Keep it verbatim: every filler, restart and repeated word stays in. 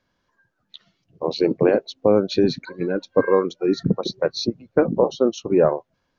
Els empleats poden ser discriminats per raons de discapacitat psíquica o sensorial.